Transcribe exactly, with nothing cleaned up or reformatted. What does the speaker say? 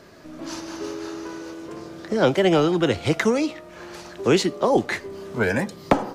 Yeah, I'm getting a little bit of hickory. Or is it oak? Really?